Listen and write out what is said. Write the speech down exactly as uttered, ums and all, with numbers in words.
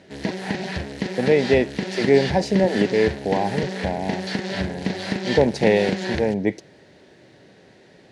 근데 이제 지금 하시는 일을 보아하니까 어 이건 제 순전히 느끼